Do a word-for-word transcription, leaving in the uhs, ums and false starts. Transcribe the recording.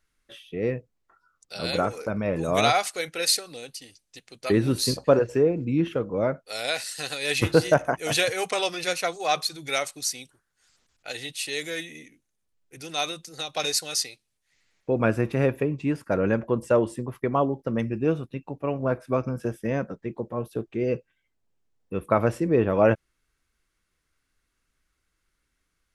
Axé, o É, gráfico tá o, o melhor. gráfico é impressionante. Tipo, tá Fez o muito. cinco parecer lixo agora. É, e a gente. Eu, já, eu pelo menos já achava o ápice do gráfico cinco. A gente chega e, e do nada aparece um assim. Pô, mas a gente é refém disso, cara. Eu lembro quando saiu o cinco, eu fiquei maluco também. Meu Deus, eu tenho que comprar um Xbox trezentos e sessenta, eu tenho que comprar não sei o quê. Eu ficava assim mesmo. Agora